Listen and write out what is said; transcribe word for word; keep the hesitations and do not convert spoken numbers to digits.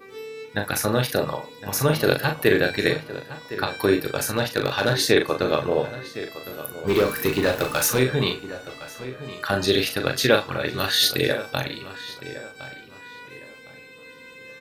なんかその人のその人が立ってるだけでかっこいいとか、その人が話してることがもう魅力的だとか、そういう風に感じる人がちらほらいまして、やっぱり